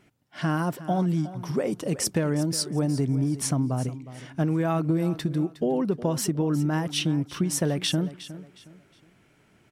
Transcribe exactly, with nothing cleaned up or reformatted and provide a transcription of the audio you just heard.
have only great experience when they meet somebody. And we are going to do all the possible matching pre-selection